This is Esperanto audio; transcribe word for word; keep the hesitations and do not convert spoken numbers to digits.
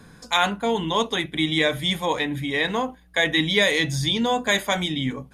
Ankaŭ notoj pri lia vivo en Vieno kaj de lia edzino kaj familio.